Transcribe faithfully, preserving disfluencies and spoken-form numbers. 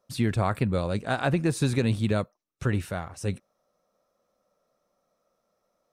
you're talking about. Like, I, I think this is going to heat up pretty fast. Like,